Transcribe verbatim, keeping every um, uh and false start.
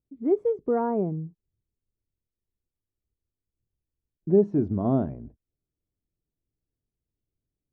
This is Brian. This is mine.